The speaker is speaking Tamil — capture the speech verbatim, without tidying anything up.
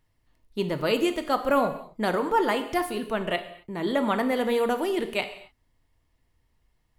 இந்த வைத்தியத்துக்கு அப்புறம் நான் ரொம்ப லைட்டா ஃபீல் பண்றேன். நல்ல மனநிலைமையோடவும் இருக்கேன்.